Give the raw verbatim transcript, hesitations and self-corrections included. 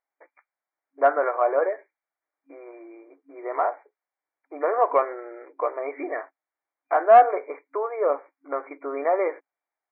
dando los valores y, y demás. Y lo mismo con, con medicina. Al darle estudios longitudinales